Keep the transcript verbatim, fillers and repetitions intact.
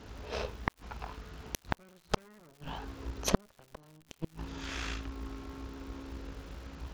курс доллара в центробанке